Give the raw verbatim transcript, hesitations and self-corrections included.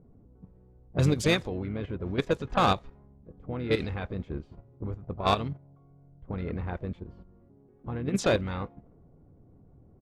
As an example, we measure the width at the top at twenty-eight and a half inches, the width at the bottom, twenty-eight and a half inches. On an inside mount,